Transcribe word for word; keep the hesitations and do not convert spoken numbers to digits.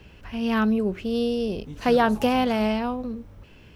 พยายามอยู่พี่พยายามแก้แล้ว